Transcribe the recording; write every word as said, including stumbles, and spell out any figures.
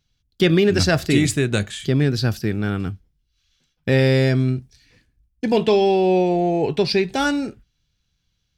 Και μείνετε να, σε αυτή. Και είστε εντάξει. Και μείνετε σε αυτή, ναι, ναι, ναι. Ε, λοιπόν, το, το Σεϊτάν